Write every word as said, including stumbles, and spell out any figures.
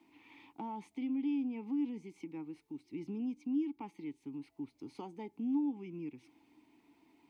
стремление выразить себя в искусстве, изменить мир посредством искусства, создать новый мир искусства.